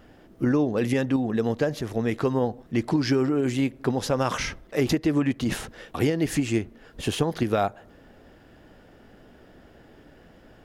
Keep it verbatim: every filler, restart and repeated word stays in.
L'eau, elle vient d'où? Les montagnes s'est formées comment? Les couches géologiques, comment ça marche? Et c'est évolutif. Rien n'est figé. Ce centre, il va